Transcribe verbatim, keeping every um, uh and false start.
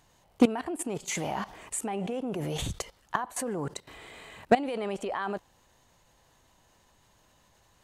Die machen es nicht schwer. Das ist mein Gegengewicht. Absolut. Wenn wir nämlich die Arme